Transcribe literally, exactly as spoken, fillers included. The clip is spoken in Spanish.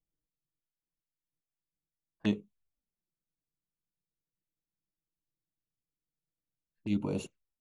Sí, sí, pues.